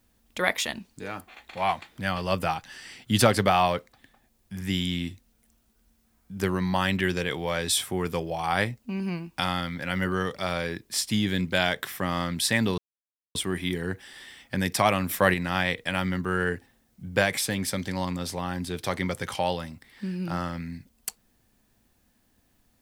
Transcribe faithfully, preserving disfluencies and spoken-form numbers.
direction. Yeah. Wow. No, I love that. You talked about the the reminder that it was for the why. Mm-hmm. Um, and I remember uh, Steve and Beck from Sandals were here, and they taught on Friday night. And I remember Beck saying something along those lines of talking about the calling. Mm-hmm. Um,